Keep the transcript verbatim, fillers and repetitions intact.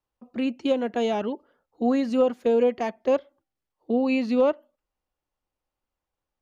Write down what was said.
ಪ್ರೀತಿಯ ನಟ ಯಾರು? Who is your favourite actor? Who is your